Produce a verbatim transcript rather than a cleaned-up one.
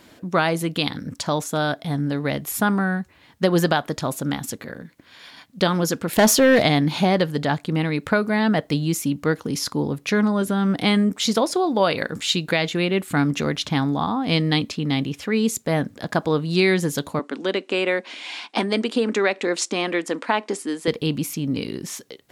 Rise Again, Tulsa and the Red Summer, that was about the Tulsa Massacre. Don was a professor and head of the documentary program at the U C Berkeley School of Journalism, and she's also a lawyer. She graduated from Georgetown Law in nineteen ninety-three, spent a couple of years as a corporate litigator, and then became director of standards and practices at A B C News.